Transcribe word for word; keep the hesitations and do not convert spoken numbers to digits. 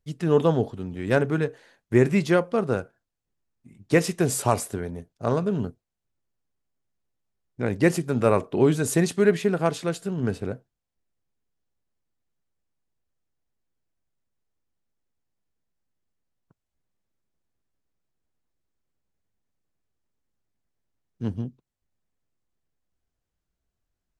Gittin orada mı okudun diyor. Yani böyle verdiği cevaplar da gerçekten sarstı beni. Anladın mı? Yani gerçekten daralttı. O yüzden sen hiç böyle bir şeyle karşılaştın mı mesela? Hı hı.